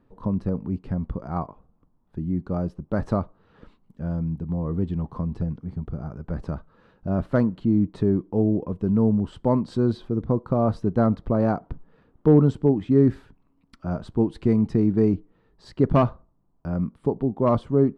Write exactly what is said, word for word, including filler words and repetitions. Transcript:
content we can put out for you guys, the better. Um, the more original content we can put out, the better. Uh, thank you to all of the normal sponsors for the podcast, the Down to Play app, Borden Sports Youth, uh, Sports King T V, Skipper, um, Football Grassroots,